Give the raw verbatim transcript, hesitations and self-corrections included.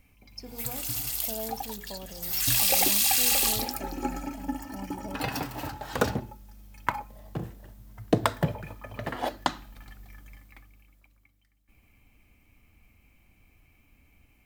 To the west, closely borders the Lancaster Basin and Cornwall.